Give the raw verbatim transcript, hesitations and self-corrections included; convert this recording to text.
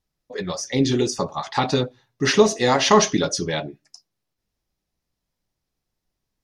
in Los Angeles verbracht hatte, beschloss er, Schauspieler zu werden.